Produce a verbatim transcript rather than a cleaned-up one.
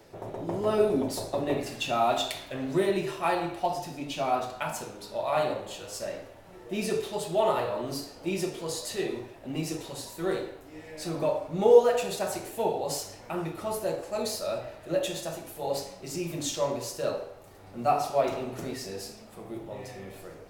loads of negative charge and really highly positively charged atoms, or ions should I say. These are plus one ions, these are plus two, and these are plus three. So we've got more electrostatic force, and because they're closer, the electrostatic force is even stronger still. And that's why it increases for group one, two, and three.